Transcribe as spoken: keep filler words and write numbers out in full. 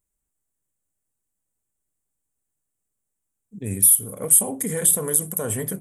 Isso. Só o que resta mesmo para a gente é